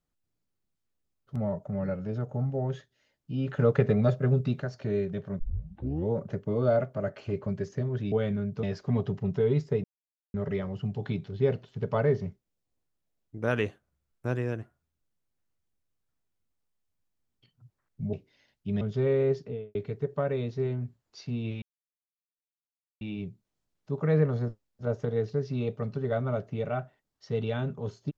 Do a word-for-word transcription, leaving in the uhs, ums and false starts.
como, como hablar de eso con vos. Y creo que tengo unas preguntitas que de pronto puedo- te puedo dar para que contestemos. Y bueno, entonces es como tu punto de vista y nos riamos un poquito, ¿cierto? ¿Qué te parece? Dale, dale, dale. Bu- Y me- entonces, eh, ¿qué te parece si tú crees en los extraterrestres y de pronto llegaran a la Tierra, serían hostiles?